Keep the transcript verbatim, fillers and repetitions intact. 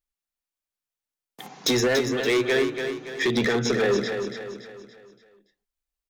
Dieselben Regeln für die ganze Welt.